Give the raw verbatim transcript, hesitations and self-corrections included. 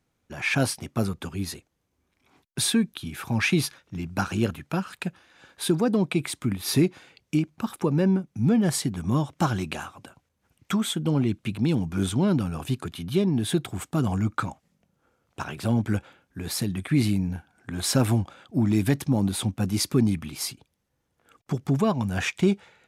La chasse n'est pas autorisée. Ceux qui franchissent les barrières du parc se voient donc expulsés et parfois même menacés de mort par les gardes. Tout ce dont les pygmées ont besoin dans leur vie quotidienne ne se trouve pas dans le camp. Par exemple, le sel de cuisine, le savon ou les vêtements ne sont pas disponibles ici. Pour pouvoir en acheter,